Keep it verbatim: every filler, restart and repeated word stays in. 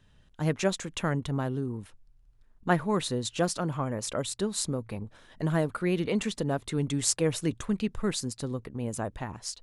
I have just returned to my Louvre. My horses, just unharnessed, are still smoking, and I have created interest enough to induce scarcely twenty persons to look at me as I passed.